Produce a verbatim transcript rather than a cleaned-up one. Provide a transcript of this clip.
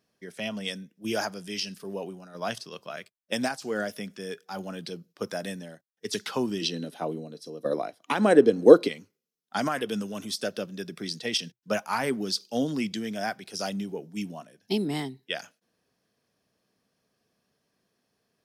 your family. And we have a vision for what we want our life to look like. And that's where I think that I wanted to put that in there. It's a co-vision of how we wanted to live our life. I might have been working. I might have been the one who stepped up and did the presentation, but I was only doing that because I knew what we wanted. Amen. Yeah.